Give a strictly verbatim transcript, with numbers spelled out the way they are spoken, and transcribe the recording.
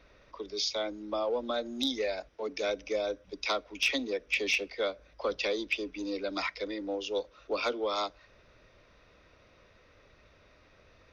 کوردستان ماوەمان نییە بۆ دادگا بتاکو چەندێک کێشەکە کۆتایی پێبینێ لە مەحکەمەی مۆزۆ و هەروەها